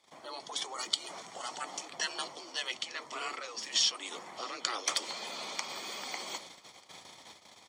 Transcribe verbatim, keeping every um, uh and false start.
Le hemos puesto por aquí una parte interna, un D B killer para reducir sonido. Arranca auto.